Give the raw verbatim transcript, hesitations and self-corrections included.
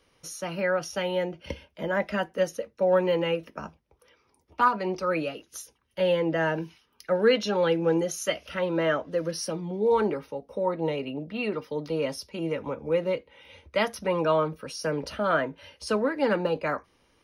Sahara sand, and I cut this at four and an eighth by five and three eighths. And um, originally, when this set came out, there was some wonderful coordinating, beautiful D S P that went with it. That's been gone for some time. So we're going to make our